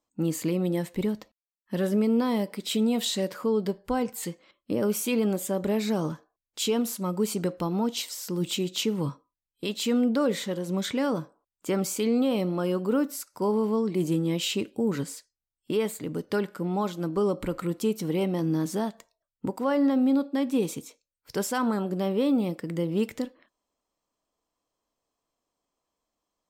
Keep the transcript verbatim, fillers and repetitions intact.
несли меня вперед. Разминая окоченевшие от холода пальцы, я усиленно соображала, чем смогу себе помочь в случае чего. И чем дольше размышляла, тем сильнее мою грудь сковывал леденящий ужас. Если бы только можно было прокрутить время назад, буквально минут на десять, в то самое мгновение, когда Виктор